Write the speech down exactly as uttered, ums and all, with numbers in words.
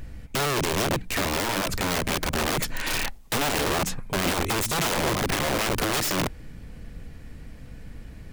Indeed, Carolina, that's coming up in a couple of weeks. And we instead of